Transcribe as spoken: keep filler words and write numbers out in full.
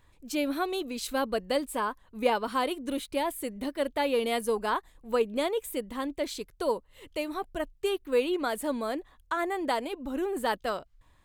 जेव्हा मी विश्वाबद्दलचा व्यावहारिकदृष्ट्या सिद्ध करता येण्याजोगा वैज्ञानिक सिद्धांत शिकतो तेव्हा प्रत्येक वेळी माझं मन आनंदाने भरून जातं.